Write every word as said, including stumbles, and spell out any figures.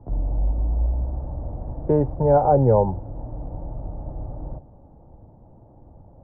Песня о нем.